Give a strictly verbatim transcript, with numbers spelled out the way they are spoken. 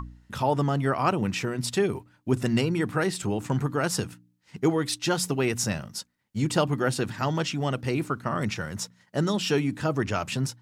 Call them on your auto insurance too with the Name Your Price tool from Progressive. It works just the way it sounds. You tell Progressive how much you want to pay for car insurance, and they'll show you coverage options